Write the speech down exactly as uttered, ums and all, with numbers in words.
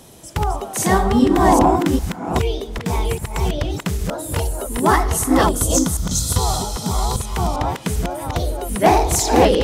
Tell me more. three plus three equals six. What's next? That's great.